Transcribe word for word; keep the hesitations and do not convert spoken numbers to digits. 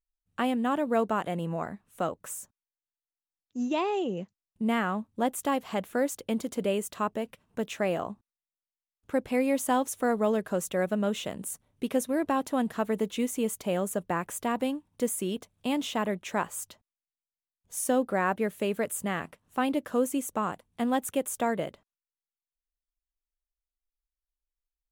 I am not a robot anymore, folks. Yay! Now, let's dive headfirst into today's topic, betrayal. Prepare yourselves for a roller coaster of emotions, because we're about to uncover the juiciest tales of backstabbing, deceit, and shattered trust. So grab your favorite snack, find a cozy spot, and let's get started.